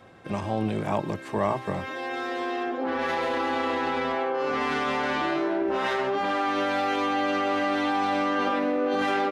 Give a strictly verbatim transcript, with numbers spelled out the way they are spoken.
and a whole new outlook for opera.